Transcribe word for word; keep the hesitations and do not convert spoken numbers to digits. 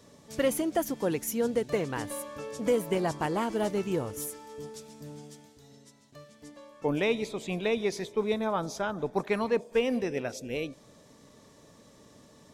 presenta su colección de temas desde la Palabra de Dios. Con leyes o sin leyes, esto viene avanzando, porque no depende de las leyes.